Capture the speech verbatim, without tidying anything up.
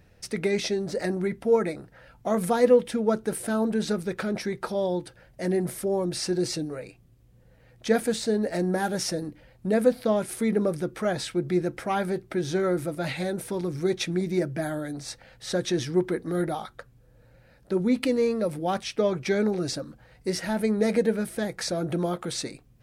Investigations and reporting are vital to what the founders of the country called an informed citizenry. Jefferson and Madison never thought freedom of the press would be the private preserve of a handful of rich media barons such as Rupert Murdoch. The weakening of watchdog journalism is having negative effects on democracy.